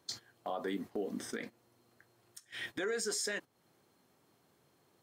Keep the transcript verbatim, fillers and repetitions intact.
are the important thing. There is a sense